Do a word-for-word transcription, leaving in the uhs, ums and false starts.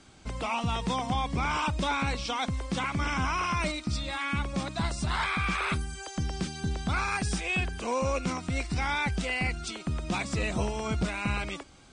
Dólar vou roubar tua joia, te amarrar e te amordaçar. Mas se tu não ficar quietinho, vai ser ruim pra mim.